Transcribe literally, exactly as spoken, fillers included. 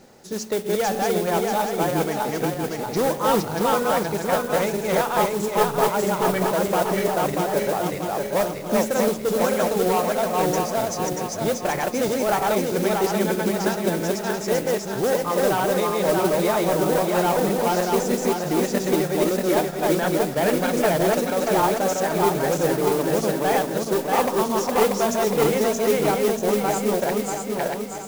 जो आप घंटा के साथ कहेंगे आप उसको बाहर इंप्लीमेंट कर पाते हैं कर पाते हैं और तीसरा दोस्तों पॉइंट आपको हुआ ये प्रैक्टिस और आपका इंप्लीमेंटेशन इंप्लीमेंटेशन से वो अगर आपने फॉलो किया और वो अगर आपने प्रैक्टिस से सिक्स डीएसएस के लिए फॉलो किया मैं आपको गारंटी कर सकता हूं कि आपका सैलरी बहुत जल्दी हो सकता है। तो अब हम स्टेप बाय स्टेप ये देखते हैं कि आपके फोन में